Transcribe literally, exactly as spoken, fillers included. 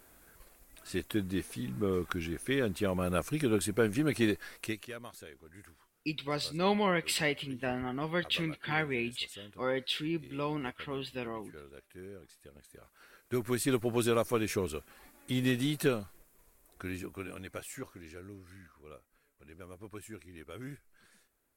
C'est un des films que j'ai fait entièrement en Afrique, donc c'est pas un film qui est, qui est, qui est à Marseille, quoi, du tout. It was no more exciting than an overtuned carriage or a tree blown across the road. Donc vous pouvez essayer de proposer à la fois des choses inédites, que les, qu'on n'est pas sûr que les gens l'ont vu, voilà. On est même à peu près sûr qu'il n'est pas vu.